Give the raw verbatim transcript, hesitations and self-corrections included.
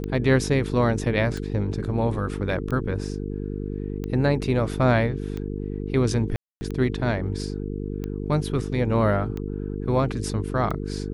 I dare say Florence had asked him to come over for that purpose. In nineteen oh five, he was in Paris three times, once with Leonora, who wanted some frocks.